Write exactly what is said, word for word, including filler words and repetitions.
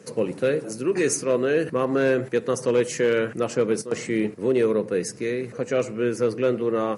Rzeczypospolitej. Z drugiej strony mamy piętnastolecie naszej obecności w Unii Europejskiej, chociażby ze względu na